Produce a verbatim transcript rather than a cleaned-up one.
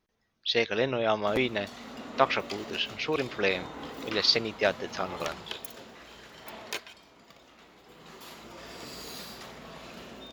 Seega lennujaama öine taksopuudus on suurim probleem, millest seni teateid saanud olen.